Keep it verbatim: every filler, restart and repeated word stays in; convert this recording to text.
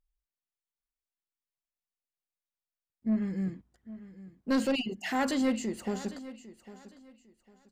嗯嗯嗯，那所以他这些举措是